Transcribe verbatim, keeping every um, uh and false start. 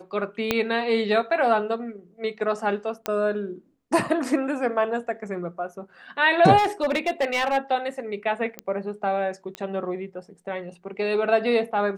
cortina y yo, pero dando microsaltos todo el, todo el fin de semana hasta que se me pasó. Ah, y luego descubrí que tenía ratones en mi casa y que por eso estaba escuchando ruiditos extraños, porque de verdad yo ya estaba